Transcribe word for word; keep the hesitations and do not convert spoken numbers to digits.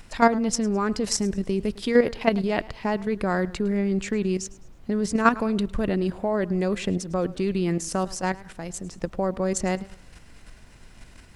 tiredness and want of sympathy, the curate had yet had regard to her entreaties, and was not going to put any horrid notions about duty and self-sacrifice into the poor boy's head.